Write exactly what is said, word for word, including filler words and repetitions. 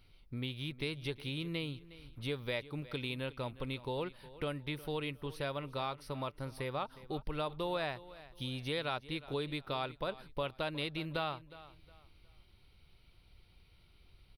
मिगी ते जकीन नेईं जे वैक्यूम क्लीनर कंपनी कोल चौबी इंटू सत्त गाह्क समर्थन सेवा उपलब्ध होऐ की जे रातीं कोई बी काल पर परता नेईं दिंदा।